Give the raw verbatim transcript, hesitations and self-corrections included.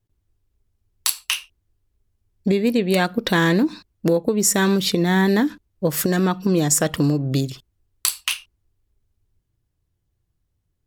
bibiri byakutaano bw'okubisaamu kinaana ofuna makumi asatu mu bbiri.